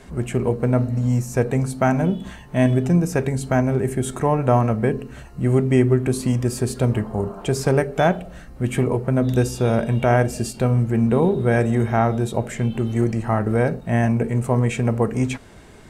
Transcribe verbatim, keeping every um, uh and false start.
which will open up the settings panel, and within the settings panel, if you scroll down a bit, you would be able to see the system report. Just select that, which will open up this uh, entire system window where you have this option to view the hardware and information about each.